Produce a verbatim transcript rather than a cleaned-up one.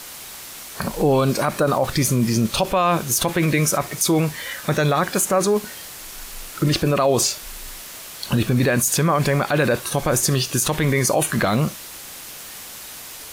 und habe dann auch diesen, diesen Topper, das Topping-Dings abgezogen und dann lag das da so und ich bin raus. Und ich bin wieder ins Zimmer und denke mir, Alter, der Topper ist ziemlich, das Topping-Ding ist aufgegangen.